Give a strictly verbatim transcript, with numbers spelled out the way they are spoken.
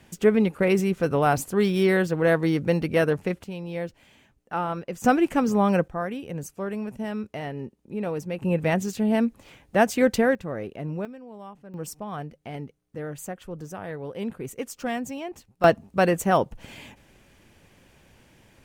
It's driven you crazy for the last three years or whatever. You've been together fifteen years. Um, if somebody comes along at a party and is flirting with him and, you know, is making advances to him, that's your territory. And women will often respond, and their sexual desire will increase. It's transient, but but it's help.